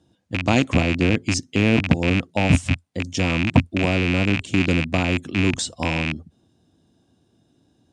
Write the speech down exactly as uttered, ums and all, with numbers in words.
A bike rider is airborne off a jump while another kid on a bike looks on.